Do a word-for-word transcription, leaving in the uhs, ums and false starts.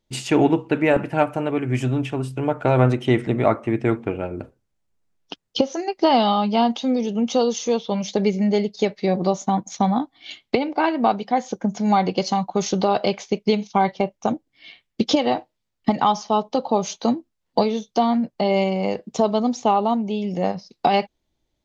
iç içe olup da bir, bir taraftan da böyle vücudunu çalıştırmak kadar bence keyifli bir aktivite yoktur herhalde. Kesinlikle ya. Yani tüm vücudum çalışıyor sonuçta, bir zindelik yapıyor bu da san- sana. Benim galiba birkaç sıkıntım vardı geçen koşuda, eksikliğimi fark ettim. Bir kere hani asfaltta koştum. O yüzden eee, tabanım sağlam değildi.